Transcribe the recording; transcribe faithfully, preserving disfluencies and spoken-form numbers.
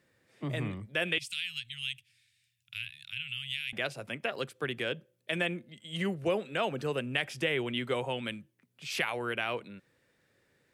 Mm-hmm. And then they style it and you're like, I, I don't know. Yeah, I guess I think that looks pretty good. And then you won't know until the next day when you go home and shower it out and